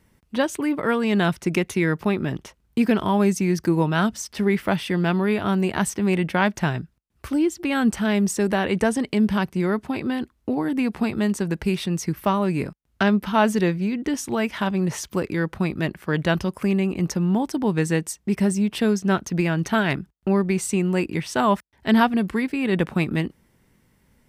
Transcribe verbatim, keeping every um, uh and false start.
Just leave early enough to get to your appointment. You can always use Google Maps to refresh your memory on the estimated drive time. Please be on time so that it doesn't impact your appointment or the appointments of the patients who follow you. I'm positive you dislike having to split your appointment for a dental cleaning into multiple visits because you chose not to be on time or be seen late yourself and have an abbreviated appointment